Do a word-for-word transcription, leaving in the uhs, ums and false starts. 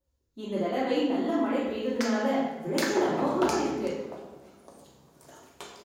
இந்த தடவை நல்ல மழை பெய்ததுனால விளைச்சல் அமோகமா இருக்கு.